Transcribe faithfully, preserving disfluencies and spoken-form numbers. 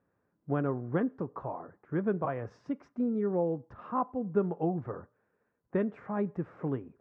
when a rental car driven by a sixteen-year-old toppled them over, then tried to flee.